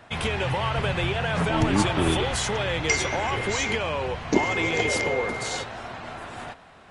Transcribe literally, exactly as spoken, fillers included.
Weekend of autumn and the N F L is in full swing as off we go on E A Sports.